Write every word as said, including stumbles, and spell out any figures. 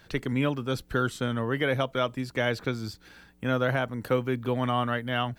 take a meal to this person, or we got to help out these guys because, you know, they're having COVID going on right now.